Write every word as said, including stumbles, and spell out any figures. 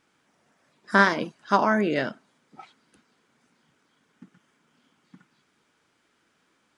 Hi, how are you?